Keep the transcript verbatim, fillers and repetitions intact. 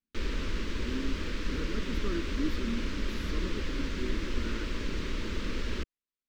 I'd like to start introducing some of the people that